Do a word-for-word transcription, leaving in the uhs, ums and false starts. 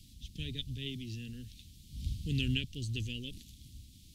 She's probably got babies in her when their nipples develop.